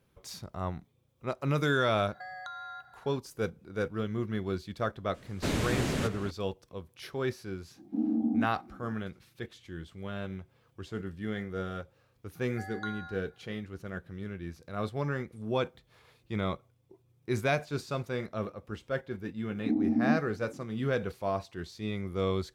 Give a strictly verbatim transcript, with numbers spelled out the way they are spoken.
Um, another uh, quotes that, that really moved me was you talked about constraints are the result of choices, not permanent fixtures, when we're sort of viewing the the things that we need to change within our communities. And I was wondering what, you know, is that just something of a perspective that you innately had, or is that something you had to foster, seeing those